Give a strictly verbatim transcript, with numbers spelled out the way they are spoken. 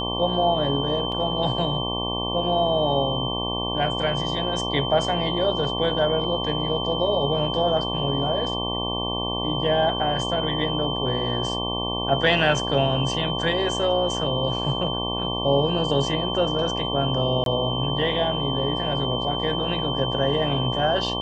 como el ver cómo, cómo las transiciones que pasan ellos después de haberlo tenido todo, o bueno, todas las comodidades, y ya a estar viviendo pues apenas con cien pesos o, o unos doscientos. Ves que cuando llegan y le dicen a su papá que es lo único que traían en cash,